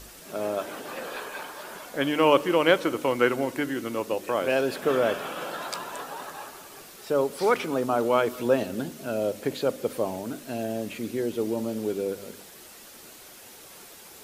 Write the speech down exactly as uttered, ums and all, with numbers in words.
Uh, and you know, if you don't answer the phone, they won't give you the Nobel Prize. That is correct. So fortunately, my wife, Lynn, uh, picks up the phone, and she hears a woman with a